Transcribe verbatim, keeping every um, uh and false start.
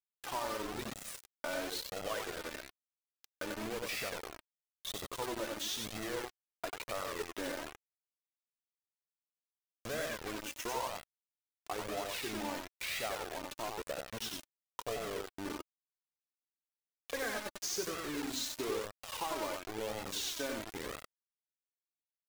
tile leaf as a light area, and then water shadow. So the color that you see here, I carry it down. Then, when it's dry, I wash in my shadow on top of that. This is coral blue. The thing I have to consider is the highlight along the stem here.